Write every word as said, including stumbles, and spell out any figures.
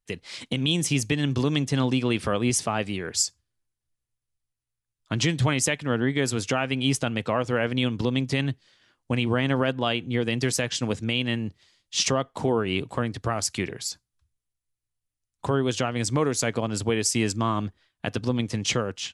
It means he's been in Bloomington illegally for at least five years. On June twenty-second, Rodriguez was driving east on MacArthur Avenue in Bloomington when he ran a red light near the intersection with Main and struck Corey, according to prosecutors. Corey was driving his motorcycle on his way to see his mom at the Bloomington church.